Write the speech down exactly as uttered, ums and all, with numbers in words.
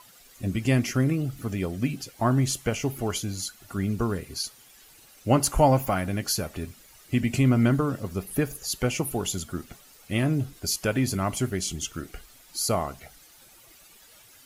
and began training for the elite Army Special Forces Green Berets. Once qualified and accepted, he became a member of the fifth Special Forces Group and the Studies and Observations Group, S O G.